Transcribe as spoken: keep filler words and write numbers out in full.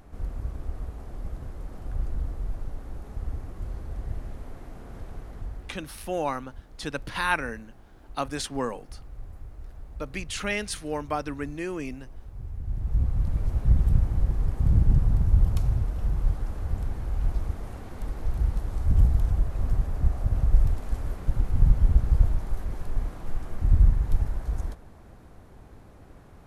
Conform to the pattern of this world, but be transformed by the renewing